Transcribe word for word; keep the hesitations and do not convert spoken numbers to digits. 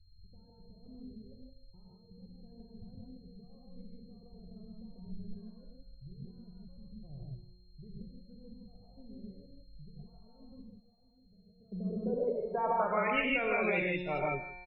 एकटा तबाही कर लगे छल